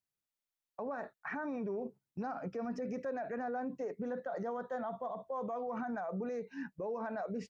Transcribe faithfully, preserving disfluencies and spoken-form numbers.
Awak, hang tu nak ke macam kita nak kena lantik pi letak jawatan apa-apa baru hang nak boleh baru hang nak habis